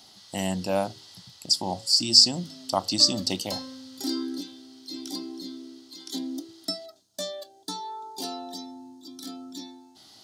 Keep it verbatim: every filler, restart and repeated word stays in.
And uh, I guess we'll see you soon. Talk to you soon. Take care.